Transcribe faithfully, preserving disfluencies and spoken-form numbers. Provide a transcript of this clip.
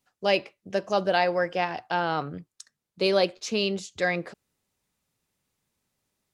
like the club that I work at, um, they like changed during